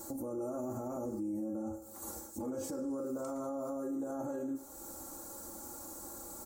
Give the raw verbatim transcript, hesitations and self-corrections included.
فلا هادي له ونشهد أن لا إله إلا